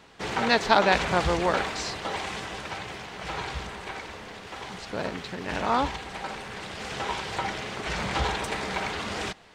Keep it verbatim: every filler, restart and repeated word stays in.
And that's how that cover works. Let's go ahead and turn that off.